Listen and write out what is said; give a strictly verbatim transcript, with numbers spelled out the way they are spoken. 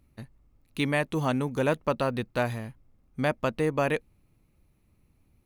ਕਿ ਮੈਂ ਤੁਹਾਨੂੰ ਗ਼ਲਤ ਪਤਾ ਦਿੱਤਾ ਹੈ। ਮੈਂ ਪਤੇ ਬਾਰੇ